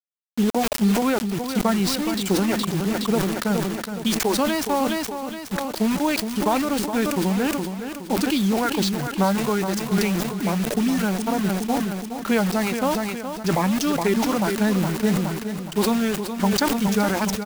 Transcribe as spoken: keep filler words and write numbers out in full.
이거 군부의 기반이 신민지 조선이었거든요. 그러다 보니까 이 조선에서 군부의 기반으로서의 조선을 어떻게 이용할 것인가 많은 거에 대해서 굉장히 많은 고민을 하는 사람이었고, 그 현장에서 이제 만주 대륙으로 나타내는데 조선을 병참 기주화를 하자.